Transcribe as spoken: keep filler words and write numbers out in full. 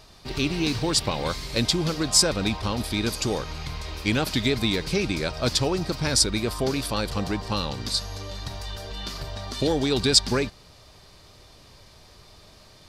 eighty-eight horsepower and two hundred seventy pound-feet of torque, enough to give the Acadia a towing capacity of forty-five hundred pounds. Four-wheel disc brake